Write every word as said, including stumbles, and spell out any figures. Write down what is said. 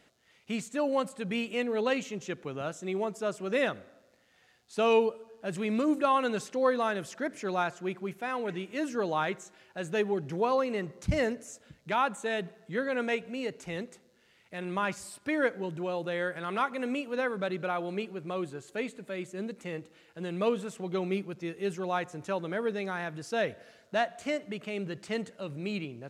He still wants to be in relationship with us, and He wants us with Him. So as we moved on in the storyline of Scripture last week, we found where the Israelites, as they were dwelling in tents, God said, you're going to make me a tent, and my Spirit will dwell there, and I'm not going to meet with everybody, but I will meet with Moses face to face in the tent, and then Moses will go meet with the Israelites and tell them everything I have to say. That tent became the tent of meeting. That's